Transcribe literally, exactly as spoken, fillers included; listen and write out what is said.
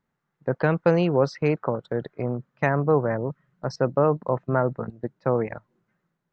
The company was headquartered in Camberwell, a suburb of Melbourne, Victoria.